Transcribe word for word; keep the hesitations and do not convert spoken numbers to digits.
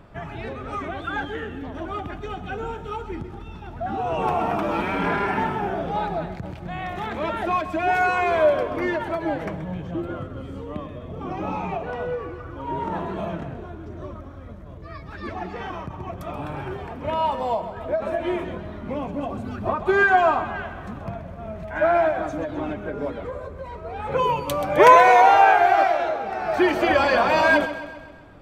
Bravo! Atija! Sì, sì,